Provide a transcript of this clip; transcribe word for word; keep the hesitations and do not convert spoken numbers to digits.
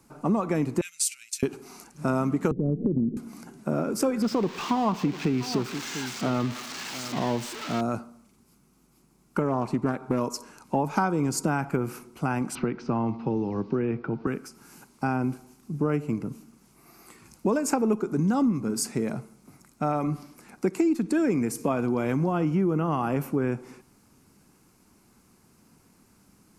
I'm not going to demonstrate it um, because I couldn't. Uh, so it's a sort of party piece of, um, of uh, karate black belts, of having a stack of planks, for example, or a brick or bricks, and breaking them. Well, let's have a look at the numbers here. Um, the key to doing this, by the way, and why you and I, if we're